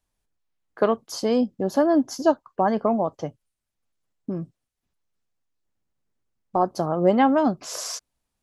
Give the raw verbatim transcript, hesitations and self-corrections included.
그렇지. 요새는 진짜 많이 그런 것 같아. 응, 맞아. 왜냐면